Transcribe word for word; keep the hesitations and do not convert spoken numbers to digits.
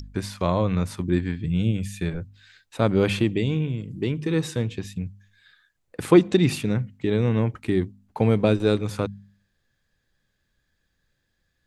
pessoal na sobrevivência, sabe? Eu achei bem, bem interessante, assim. Foi triste, né? Querendo ou não, porque como é baseado nos fatos.